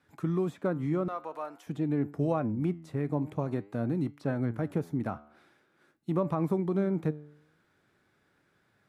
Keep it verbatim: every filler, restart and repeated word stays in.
근로시간 유연화 법안 추진을 보완 및 재검토하겠다는 입장을 밝혔습니다. 이번 방송부는 대...